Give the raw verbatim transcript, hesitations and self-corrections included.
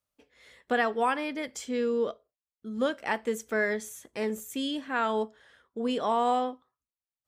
But I wanted to look at this verse and see how we all